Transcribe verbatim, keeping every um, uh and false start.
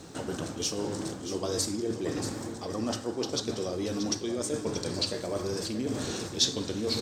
Eso, eso va a decidir el Pleno. Habrá unas propuestas que todavía no hemos podido hacer porque tenemos que acabar de definir ese contenido.